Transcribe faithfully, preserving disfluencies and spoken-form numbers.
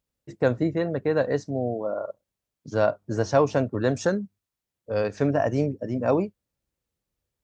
كان في فيلم كده اسمه ذا ذا شاوشانك ريديمشن. الفيلم ده قديم قديم قوي.